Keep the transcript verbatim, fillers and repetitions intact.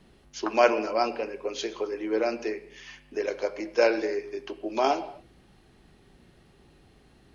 sumar una banca en el Consejo Deliberante de la capital de, de Tucumán.